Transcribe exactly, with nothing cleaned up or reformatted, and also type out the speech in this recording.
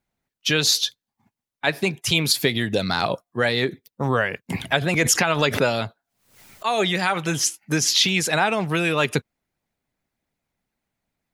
just, I think teams figured them out, right? Right. I think it's kind of like the, oh, you have this this cheese, and I don't really like to